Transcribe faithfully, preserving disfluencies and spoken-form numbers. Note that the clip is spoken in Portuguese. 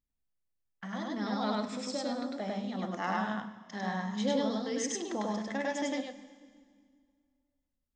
Ah, não, ela tá funcionando bem, ela tá tá gelando, isso que importa, não quero gastar dinheiro